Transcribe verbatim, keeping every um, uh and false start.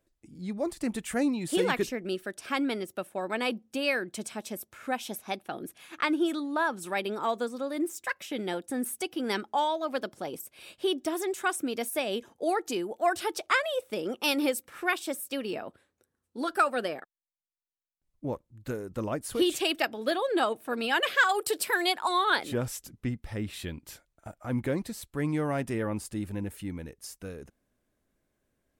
You wanted him to train you so He you lectured could... me for ten minutes before when I dared to touch his precious headphones. And he loves writing all those little instruction notes and sticking them all over the place. He doesn't trust me to say or do or touch anything in his precious studio. Look over there. What, the, the light switch? He taped up a little note for me on how to turn it on. Just be patient. I- I'm going to spring your idea on Stephen in a few minutes. The...